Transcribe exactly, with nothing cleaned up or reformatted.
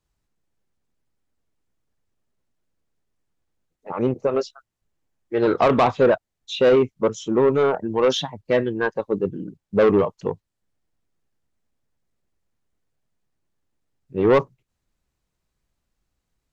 يعني انت مثلا من الاربع فرق شايف برشلونة المرشح الكامل انها تاخد دوري الابطال؟ ايوه.